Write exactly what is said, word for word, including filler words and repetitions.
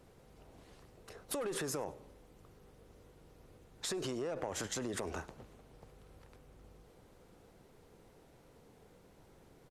坐立垂手，身体也要保持直立状态。